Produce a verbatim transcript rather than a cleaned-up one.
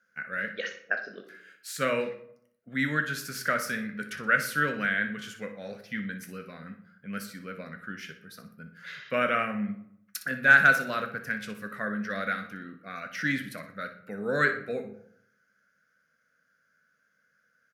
right? Yes, absolutely. So we were just discussing the terrestrial land, which is what all humans live on, unless you live on a cruise ship or something. But um, and that has a lot of potential for carbon drawdown through uh, trees. We talked about boreal. Bo-